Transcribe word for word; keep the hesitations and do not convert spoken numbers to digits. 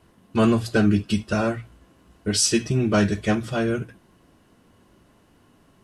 One of them with guitar were sitting by the campfire